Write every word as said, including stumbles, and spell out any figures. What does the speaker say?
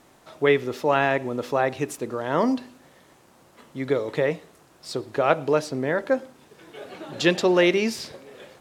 wave the flag. When the flag hits the ground, you go, okay? So God bless America. Gentle ladies,